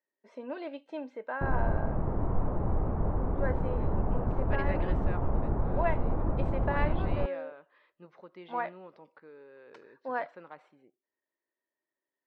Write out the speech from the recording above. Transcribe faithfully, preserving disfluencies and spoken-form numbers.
C'est nous les victimes, c'est pas... Tu vois, c'est... C'est pas, pas les agresseurs, en fait. Ouais, c'est... et c'est pas à nous de... Euh, nous protéger, ouais. nous, en tant que, que ouais. personnes racisées.